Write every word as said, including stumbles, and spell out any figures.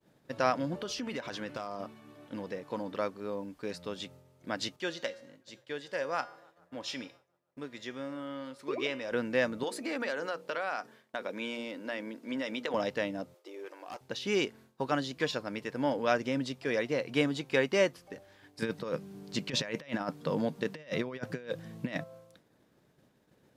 めたもう本当趣味で始めたので、このドラゴンクエスト実、まあ、実況自体ですね。実況自体はもう趣味。僕自分すごいゲームやるんで、どうせゲームやるんだったらなんかみんなみんなに見てもらいたいなっていうのもあったし、他の実況者さん見ててもうわゲーム実況やりてゲーム実況やりてっつってずっと実況者やりたいなと思ってて、ようやくね